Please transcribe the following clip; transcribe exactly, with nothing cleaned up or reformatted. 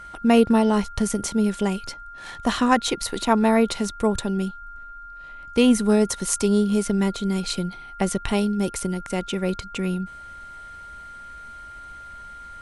made my life pleasant to me of late, the hardships which our marriage has brought on me. These words were stinging his imagination, as a pain makes an exaggerated dream.